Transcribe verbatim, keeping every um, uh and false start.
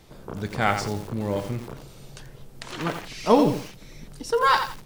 the castle more often. Oh! It's a rat!